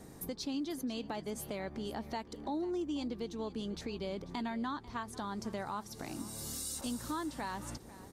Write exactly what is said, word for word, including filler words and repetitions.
The changes made by this therapy affect only the individual being treated and are not passed on to their offspring. In contrast,